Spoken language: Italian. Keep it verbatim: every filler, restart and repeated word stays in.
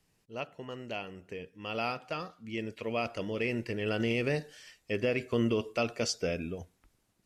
La comandante, malata, viene trovata morente nella neve ed è ricondotta al castello.